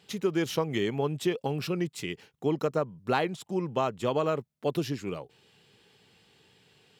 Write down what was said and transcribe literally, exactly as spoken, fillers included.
শিক্ষিতদের সঙ্গে মঞ্চে অংশ নিচ্ছে কলকাতা ব্লাইন্ড স্কুল বা জবালার পথশিশুরাও।